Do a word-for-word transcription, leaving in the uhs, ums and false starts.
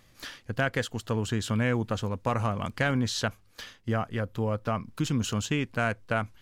Ja tämä keskustelu siis on E U-tasolla parhaillaan käynnissä ja, ja tuota, kysymys on siitä, että